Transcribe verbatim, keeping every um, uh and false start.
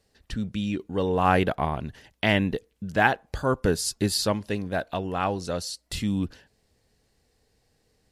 to be relied on. And that purpose is something that allows us to